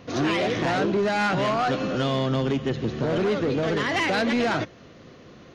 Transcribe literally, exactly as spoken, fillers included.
Cándida. No, no, no grites que está. No grites, no grites. Cándida.